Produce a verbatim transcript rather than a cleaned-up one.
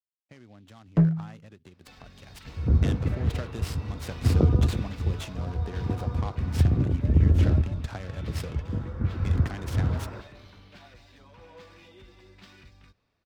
Hey everyone, John here. I edit David's podcast. And before we start this month's episode, I just wanted to let you know that there is a popping sound that you can hear throughout the entire episode. It kind of sounds